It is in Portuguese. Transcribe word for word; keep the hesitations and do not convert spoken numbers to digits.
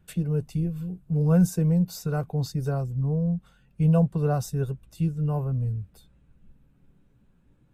afirmativo, um lançamento será considerado nulo e não poderá ser repetido novamente.